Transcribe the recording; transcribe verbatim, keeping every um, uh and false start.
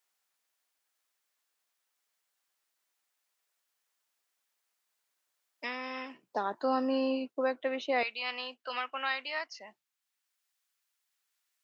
উম তা তো আমি খুব একটা বেশি আইডিয়া নেই। তোমার কোনো আইডিয়া আছে?